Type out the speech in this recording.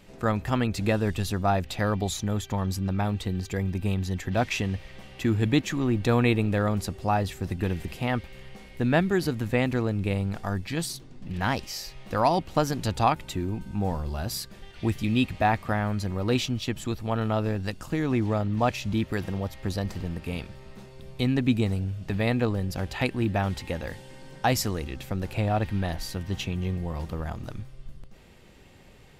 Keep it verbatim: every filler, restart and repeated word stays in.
From coming together to survive terrible snowstorms in the mountains during the game's introduction, to habitually donating their own supplies for the good of the camp, the members of the Van der Linde gang are just nice. They're all pleasant to talk to, more or less, with unique backgrounds and relationships with one another that clearly run much deeper than what's presented in the game. In the beginning, the Van der Lindes are tightly bound together, isolated from the chaotic mess of the changing world around them.